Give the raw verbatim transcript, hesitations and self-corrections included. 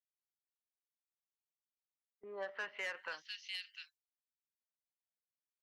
Sí, eso es cierto. Eso es cierto.